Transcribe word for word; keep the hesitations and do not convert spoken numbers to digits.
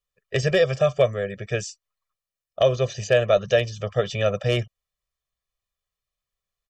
it's a bit of a tough one, really, because I was obviously saying about the dangers of approaching other people.